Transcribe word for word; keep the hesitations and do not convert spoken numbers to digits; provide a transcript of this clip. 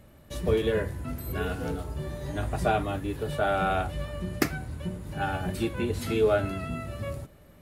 spoiler na ano na kasama dito sa uh, G T S B one